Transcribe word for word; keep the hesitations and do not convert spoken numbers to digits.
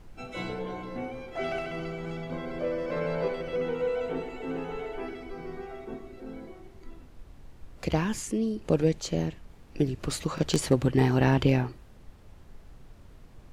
Krásný podvečer, milí posluchači Svobodného rádia.